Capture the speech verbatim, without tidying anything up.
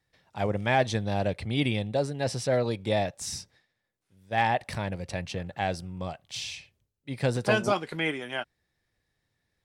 I would imagine that a comedian doesn't necessarily get that kind of attention as much because it depends a, on the comedian. Yeah.